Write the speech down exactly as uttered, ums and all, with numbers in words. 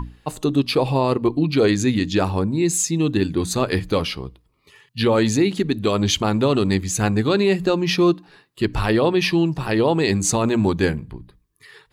هفتاد و چهار به او جایزه جهانی سینو دل دوسا اهدا شد. جایزه‌ای که به دانشمندان و نویسندگانی اهدا می‌شد که پیامشون پیام انسان مدرن بود.